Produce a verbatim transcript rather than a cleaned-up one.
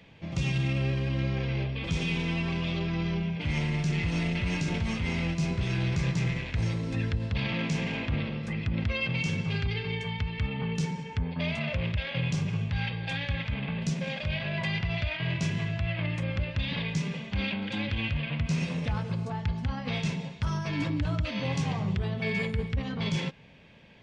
Got a flat tire on another bar, ran over the pedal.